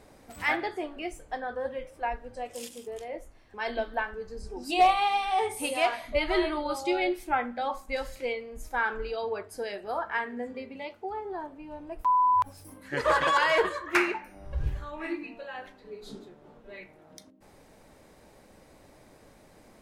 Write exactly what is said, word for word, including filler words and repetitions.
And the thing is, another red flag which I consider is my love language is roasting. Yes! Yeah. They will oh roast God. you in front of their friends, family or whatsoever, and then they'll be like, oh, I love you. I'm like, how many people are in a relationship right now?